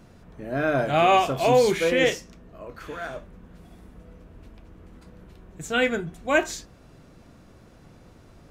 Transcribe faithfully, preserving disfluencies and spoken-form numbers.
Yeah. Oh, oh shit. Oh crap. It's not even what?